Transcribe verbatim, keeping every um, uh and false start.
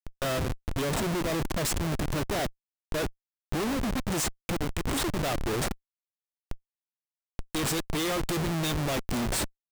Uh, we also do a lot of testing and things like that. But one of the things that's interesting about this is that they are giving them like these